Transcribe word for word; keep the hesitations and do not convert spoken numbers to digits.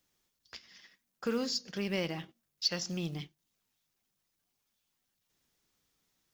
Cruz Rivera, Yasmine.